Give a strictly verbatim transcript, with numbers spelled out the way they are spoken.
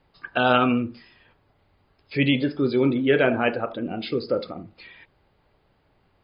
ähm, für die Diskussion, die ihr dann halt habt im Anschluss daran.